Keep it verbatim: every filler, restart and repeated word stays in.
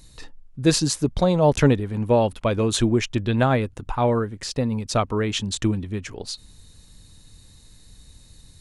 This is the plain alternative involved by those who wish to deny it the power of extending its operations to individuals.